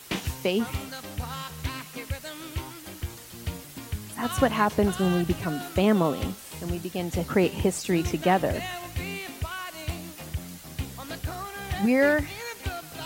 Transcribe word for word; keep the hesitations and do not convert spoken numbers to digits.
faith. That's what happens when we become family and we begin to create history together. We're